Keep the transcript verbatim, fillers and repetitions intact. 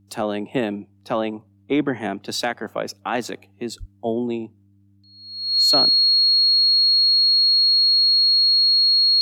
telling him, telling Abraham to sacrifice Isaac, his only son.